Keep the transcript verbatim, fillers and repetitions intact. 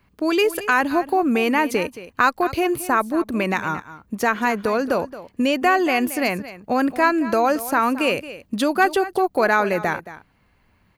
Police ᱟᱨᱦᱚᱸ ᱠᱚ ᱢᱮᱱᱟ ᱡᱮ ᱟᱠᱚ ᱴᱷᱮᱱ ᱥᱟᱹᱵᱩᱫᱽ ᱢᱮᱱᱟᱜᱼᱟ ᱡᱟᱦᱟᱸᱭ ᱫᱚᱞ ᱫᱚ ᱱᱮᱫᱟᱨᱞᱮᱱᱰᱥ ᱨᱮᱱ ᱚᱱᱠᱟᱱ ᱫᱚᱞ ᱥᱟᱶᱜᱮ ᱡᱳᱜᱟᱡᱳᱜᱽ ᱠᱚ ᱠᱚᱨᱟᱣ ᱞᱮᱫᱟ ᱾